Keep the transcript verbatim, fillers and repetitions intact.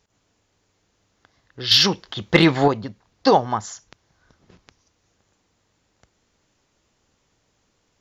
Жуткий приводит томас